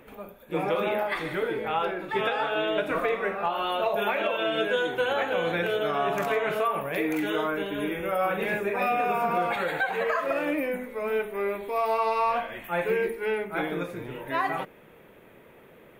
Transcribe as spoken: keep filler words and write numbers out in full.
永久里啊，永久里啊 ，That's her favorite. Uh, oh, I know, I know this. It's her favorite song, right? I need to, I need to listen to it first. I think I have to listen to it.